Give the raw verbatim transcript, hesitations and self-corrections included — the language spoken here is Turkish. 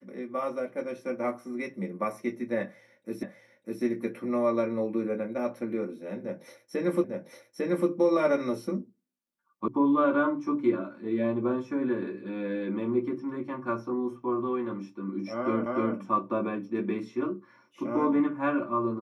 Eee, bazı arkadaşlara da haksızlık etmeyelim. Basketi de öze özellikle turnuvaların olduğu dönemde hatırlıyoruz yani de. Senin fut senin futbolla aran nasıl? Futbolla aram çok iyi. A yani ben şöyle, eee, memleketimdeyken Kastamonuspor'da oynamıştım. üç A, dört dört a! hatta belki de beş yıl. Futbol Şahane. benim her alanı